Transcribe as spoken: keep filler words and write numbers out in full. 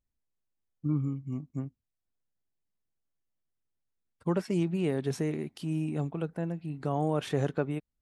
हम्म हम्म हम्म हम्म। थोड़ा सा ये भी है जैसे कि हमको लगता है ना कि गांव और शहर का भी एक